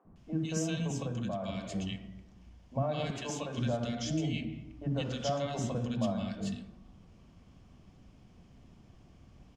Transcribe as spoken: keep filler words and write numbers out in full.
Нісенсу пред батьки, маті супроть дочки і дочка супроть маті.